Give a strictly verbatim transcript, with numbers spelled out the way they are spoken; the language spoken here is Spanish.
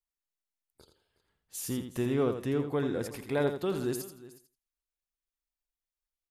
Sí, te digo, te digo cuál, es que claro, todos estos